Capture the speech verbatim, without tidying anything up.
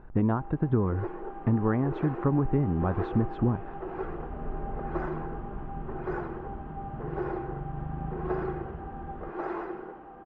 They knocked at the door, and were answered from within by the smith's wife.